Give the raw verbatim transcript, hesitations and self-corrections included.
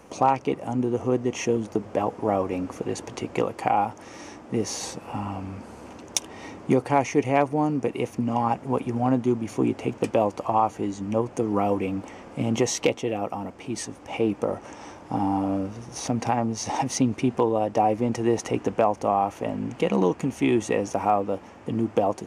placket under the hood that shows the belt routing for this particular car. This um, your car should have one, but if not, what you want to do before you take the belt off is note the routing and just sketch it out on a piece of paper. Uh, sometimes I've seen people uh, dive into this, take the belt off, and get a little confused as to how the, the new belt